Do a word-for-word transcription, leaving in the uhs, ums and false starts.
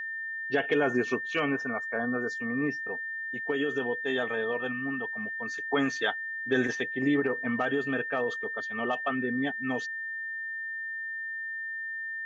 ya que las disrupciones en las cadenas de suministro y cuellos de botella alrededor del mundo como consecuencia del desequilibrio en varios mercados que ocasionó la pandemia nos